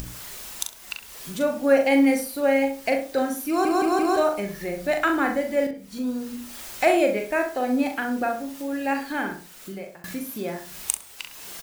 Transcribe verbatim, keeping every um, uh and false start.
Dzogoe ene sue etɔ̃ siwo tɔ eve ƒe amadede dzĩ eye ɖeka tɔ nye aŋgba ƒuƒu la hã le afi sia.